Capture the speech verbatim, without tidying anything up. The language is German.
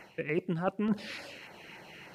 für Aiden hatten.